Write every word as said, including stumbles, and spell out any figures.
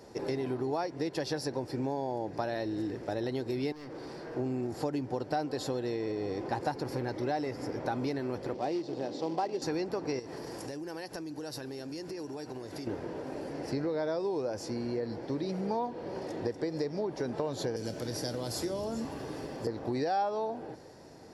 En el Uruguay, de hecho ayer se confirmó para el, para el año que viene un foro importante sobre catástrofes naturales también en nuestro país. O sea, son varios eventos que de alguna manera están vinculados al medio ambiente y a Uruguay como destino. Sin lugar a dudas, y el turismo depende mucho entonces de la preservación, del cuidado